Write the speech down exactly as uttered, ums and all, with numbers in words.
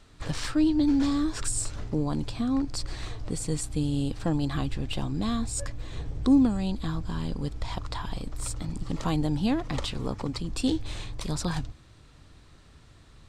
The Freeman masks, one count. This is the Fermine Hydrogel mask, blue marine algae with peptides, and you can find them here at your local D T. They also have